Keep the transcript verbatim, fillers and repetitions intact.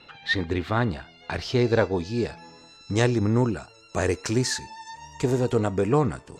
συντριβάνια, αρχαία υδραγωγεία, μια λιμνούλα, παρεκκλήση και βέβαια τον αμπελώνα του,